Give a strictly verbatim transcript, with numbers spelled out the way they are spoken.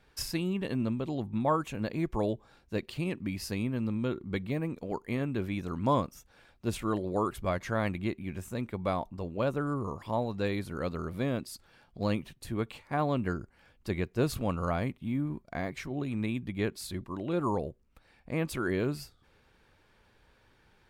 seen in the middle of March and April that can't be seen in the beginning or end of either month. This rule works by trying to get you to think about the weather or holidays or other events linked to a calendar. To get this one right, you actually need to get super literal. Answer is